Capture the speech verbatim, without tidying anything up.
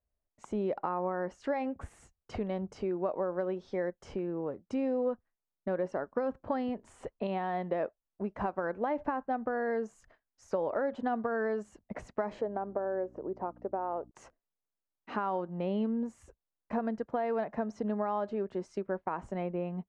see our strengths, tune into what we're really here to do, notice our growth points, and we covered life path numbers, soul urge numbers, expression numbers. We talked about how names come into play when it comes to numerology, which is super fascinating.